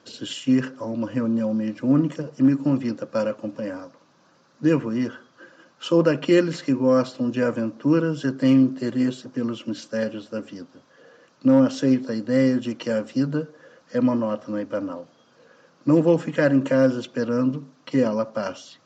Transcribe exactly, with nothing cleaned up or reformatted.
assistir a uma reunião mediúnica e me convida para acompanhá-lo. Devo ir? Sou daqueles que gostam de aventuras e tenho interesse pelos mistérios da vida. Não aceito a ideia de que a vida é monótona e banal. Não vou ficar em casa esperando que ela passe.